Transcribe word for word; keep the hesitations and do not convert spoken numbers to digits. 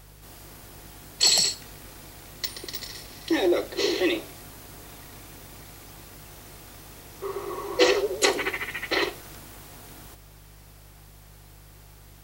Yeah, look, Trini.